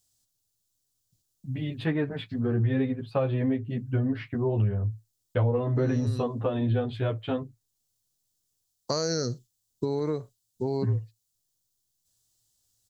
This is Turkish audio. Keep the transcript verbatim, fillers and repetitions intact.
Bir ilçe gezmiş gibi böyle bir yere gidip sadece yemek yiyip dönmüş gibi oluyor. Ya oranın böyle insanı Hmm, tanıyacaksın, şey yapacaksın. aynen. Doğru. Doğru.